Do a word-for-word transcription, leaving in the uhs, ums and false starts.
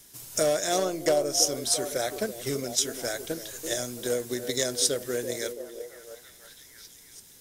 Uh, Alan got us some surfactant, human surfactant, and uh, we began separating it.